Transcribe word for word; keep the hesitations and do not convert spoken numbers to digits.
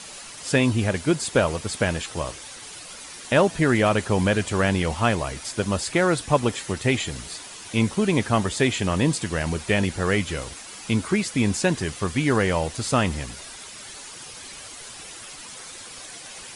saying he had a good spell at the Spanish club. El Periódico Mediterráneo highlights that Mosquera's public flirtations, including a conversation on Instagram with Dani Parejo, increased the incentive for Villarreal to sign him.